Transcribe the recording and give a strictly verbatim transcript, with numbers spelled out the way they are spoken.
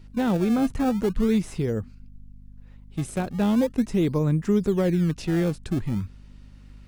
Now we must have the police here. He sat down at the table and drew the writing materials to him.